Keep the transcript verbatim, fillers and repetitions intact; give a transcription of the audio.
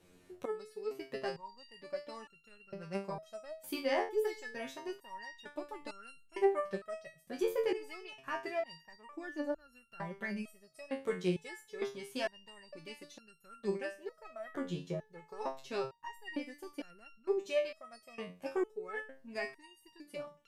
përmësuesit, pedagogët, edukatorët të tjerë dhe kopshtave, si dhe disa qendra shëndetësore që po përdoren edhe për këtë proces. Megjithëse televizioni Adrianet ka kërkuar të dhëna zyrtare pranë institucionit përgjegjës, që është Njësia Vendore e Kujdesit Shëndetësor, Durrës, nuk ka marrë përgjigje, ndërkohë që as në rrjetet sociale nuk gjeni informacionin e kërkuar nga ky institucion.